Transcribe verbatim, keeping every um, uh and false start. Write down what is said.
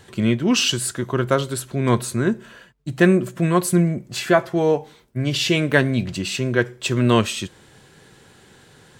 Najdłuższy z korytarzy to jest północny i ten w północnym światło nie sięga nigdzie, sięga ciemności.